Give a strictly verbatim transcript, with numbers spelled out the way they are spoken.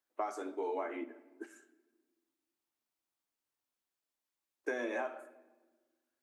发生过外遇的，对他，